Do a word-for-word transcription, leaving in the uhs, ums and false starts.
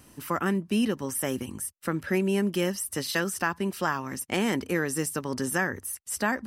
for unbeatable savings. From premium gifts to show-stopping flowers and irresistible desserts, start